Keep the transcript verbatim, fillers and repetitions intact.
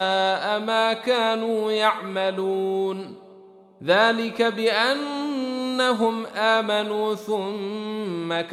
ما كانوا يعملون ذلك بأنهم آمنوا ثم